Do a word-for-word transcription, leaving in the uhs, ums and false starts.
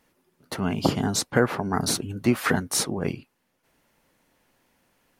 To enhance performance in different ways.